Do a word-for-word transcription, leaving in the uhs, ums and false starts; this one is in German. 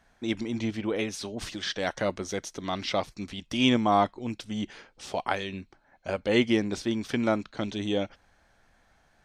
eben individuell so viel stärker besetzte Mannschaften wie Dänemark und wie vor allem äh, Belgien. Deswegen Finnland könnte hier